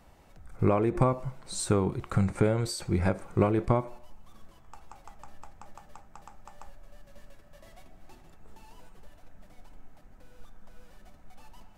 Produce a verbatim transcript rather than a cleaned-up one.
lollipop, so it confirms we have lollipop.